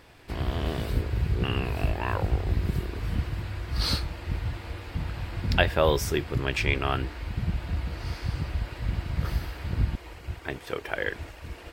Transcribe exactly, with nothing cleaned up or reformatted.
I fell asleep with my chain on. I'm so tired.